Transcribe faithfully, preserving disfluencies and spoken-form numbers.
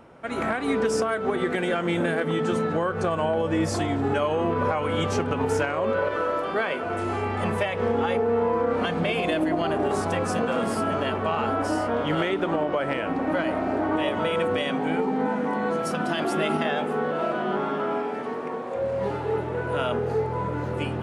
How do you, how do you decide what you're going to, I mean, have you just worked on all of these so you know how each of them sound? Right. In fact, I I made every one of the sticks in those in that box. You um, made them all by hand? Right. They're made of bamboo. Sometimes they have um, the